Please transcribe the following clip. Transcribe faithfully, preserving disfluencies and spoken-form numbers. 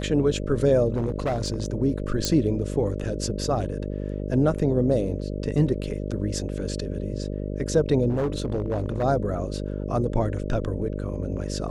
action which prevailed in the classes the week preceding the fourth had subsided, and nothing remained to indicate the recent festivities, excepting a noticeable want of eyebrows on the part of Pepper Whitcomb and myself.